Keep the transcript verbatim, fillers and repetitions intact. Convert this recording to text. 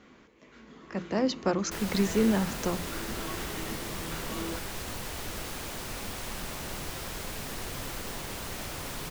катаюсь по русской грязи на авто